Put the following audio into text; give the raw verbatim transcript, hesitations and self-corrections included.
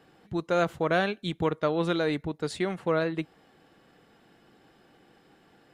diputada foral y portavoz de la Diputación Foral de